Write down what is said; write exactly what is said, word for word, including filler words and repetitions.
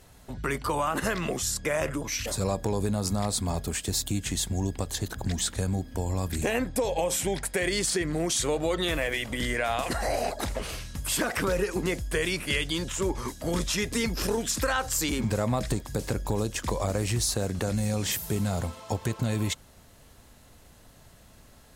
Komplikované mužské duše. Celá polovina z nás má to štěstí či smůlu patřit k mužskému pohlaví. Tento osud, který si muž svobodně nevybírá, však vede u některých jedinců k určitým frustracím. Dramatik Petr Kolečko a režisér Daniel Špinar opět na jevišti